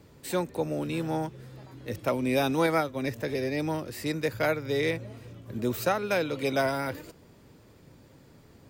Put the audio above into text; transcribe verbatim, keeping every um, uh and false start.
Cómo unimos esta unidad nueva con esta que tenemos sin dejar de, de usarla en lo que la